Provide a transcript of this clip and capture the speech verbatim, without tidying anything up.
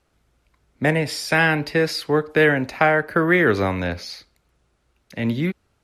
Many scientists work their entire careers on this, and you